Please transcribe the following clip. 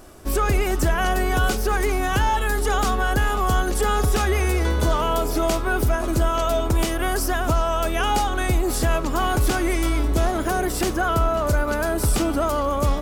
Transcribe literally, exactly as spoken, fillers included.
توی دریا توی هر جا منم آنجا توی با تو به فردا میرسم پایان این شبها توی من هر چه دارم از تو دارم